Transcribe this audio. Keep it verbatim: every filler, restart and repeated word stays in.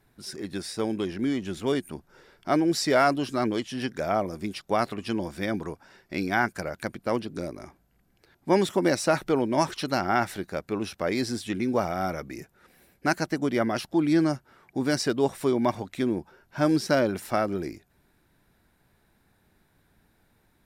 edição dois mil e dezoito, anunciados na noite de gala, vinte e quatro de novembro, em Accra, capital de Gana. Vamos começar pelo norte da África, pelos países de língua árabe. Na categoria masculina, o vencedor foi o marroquino Hamza El Fadli.